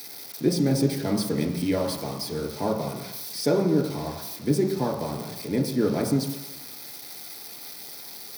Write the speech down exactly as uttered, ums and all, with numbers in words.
This message comes from N P R sponsor Carvana. Selling your car? Visit Carvana and enter your license